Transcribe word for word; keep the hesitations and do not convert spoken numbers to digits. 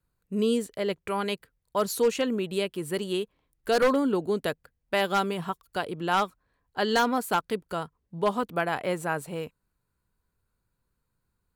نیز الیکٹرانک اور social media کے ذریعے کروڑوں لوگوں تک پیغام حق کا ابلاغ علامہ ثاقب کا بہت بڑا اعزاز ہے ۔